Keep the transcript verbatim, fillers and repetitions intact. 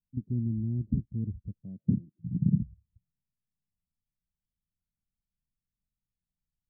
became a major tourist attraction.